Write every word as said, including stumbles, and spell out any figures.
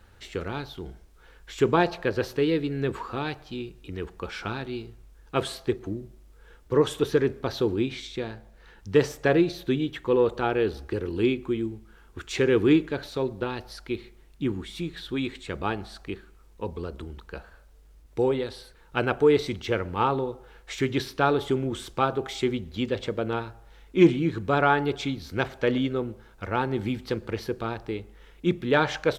Щоразу, що батька застає він не в хаті і не в кошарі, а в степу, просто серед пасовища, де старий стоїть коло отари з гирликою, в черевиках солдатських і в усіх своїх чабанських обладунках. Пояс, а на поясі джермало, що дісталось йому у спадок ще від діда чабана, і ріг баранячий з нафталіном рани вівцям присипати, і пляшка з